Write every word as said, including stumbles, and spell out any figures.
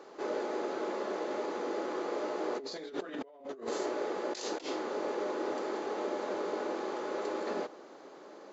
These things are pretty bomb-proof.